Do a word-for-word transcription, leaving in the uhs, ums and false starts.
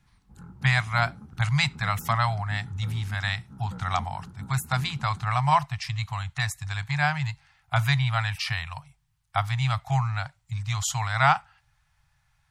per permettere al faraone di vivere oltre la morte. Questa vita oltre la morte, ci dicono i testi delle piramidi, avveniva nel cielo, avveniva con il dio Sole Ra,